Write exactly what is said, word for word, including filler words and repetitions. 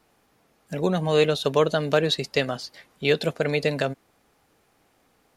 Algunos modelos soportan varios sistemas, y otros permiten cambiar